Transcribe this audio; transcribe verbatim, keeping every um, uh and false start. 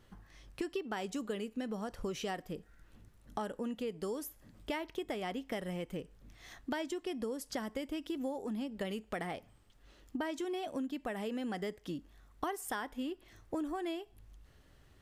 क्योंकि बायजू गणित में बहुत होशियार थे और उनके दोस्त कैट की तैयारी कर रहे थे। बायजू के दोस्त चाहते थे कि वो उन्हें गणित पढ़ाए। बायजू ने उनकी पढ़ाई में मदद की और साथ ही उन्होंने